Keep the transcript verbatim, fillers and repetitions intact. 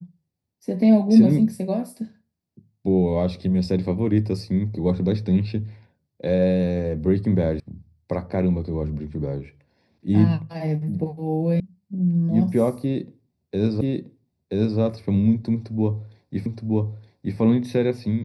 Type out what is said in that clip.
Você tem Se alguma assim que não, você gosta? pô, eu acho que minha série favorita, assim, que eu gosto bastante, é Breaking Bad. Pra caramba que eu gosto de Breaking Bad. E, Ah, é boa, hein? e o pior Nossa. que, exa- que, exato, foi muito, muito boa. E foi muito boa. E falando de série assim,